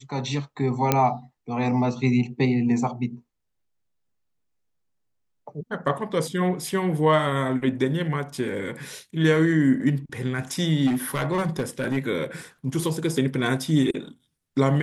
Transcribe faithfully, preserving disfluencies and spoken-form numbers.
jusqu'à dire que voilà, le Real Madrid, il paye les arbitres. Ouais, par contre, si on, si on voit le dernier match, euh, il y a eu une penalty flagrante, c'est-à-dire que nous tous on sait que c'est une penalty. La,